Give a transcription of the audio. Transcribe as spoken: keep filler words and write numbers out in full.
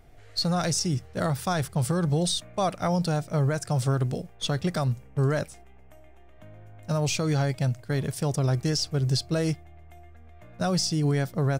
So now I see there are five convertibles, but I want to have a red convertible. So I click on red. And I will show you how you can create a filter like this with a display. Now we see we have a red